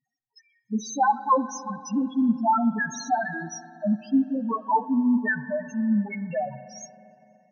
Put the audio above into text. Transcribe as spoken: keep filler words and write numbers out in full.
The shepherds were taking down their shutters, and people were opening their bedroom windows.